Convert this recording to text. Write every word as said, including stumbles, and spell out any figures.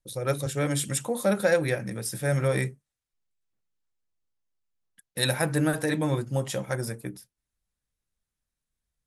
خارقة شوية، مش مش قوة خارقة قوي يعني، بس فاهم اللي هو ايه، إلى حد ما تقريبا ما بتموتش أو حاجة زي كده.